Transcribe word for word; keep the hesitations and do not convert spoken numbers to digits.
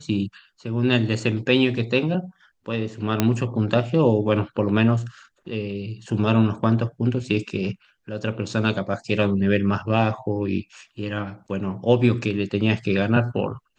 y según el desempeño que tenga, puede sumar muchos puntajes o, bueno, por lo menos eh, sumar unos cuantos puntos si es que la otra persona capaz que era de un nivel más bajo y, y era, bueno, obvio que le tenías que ganar por,